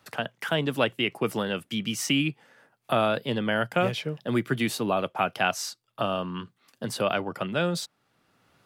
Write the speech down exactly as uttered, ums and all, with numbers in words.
kind of like the equivalent of B B C uh, in America. Yeah, sure. And we produce a lot of podcasts. Um, and so I work on those.